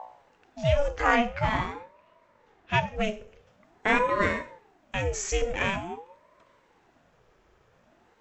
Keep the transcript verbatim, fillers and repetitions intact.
New Taika, Hedwig, Anna, and Sim An.